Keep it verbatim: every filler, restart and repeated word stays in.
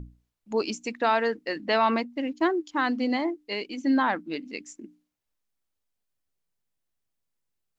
bu istikrarı devam ettirirken kendine izinler vereceksin.